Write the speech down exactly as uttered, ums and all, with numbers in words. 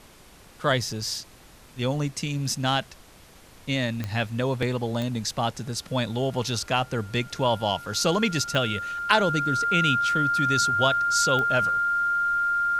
crisis. The only teams not in have no available landing spots at this point. Louisville just got their Big twelve offer. So let me just tell you, I don't think there's any truth to this whatsoever.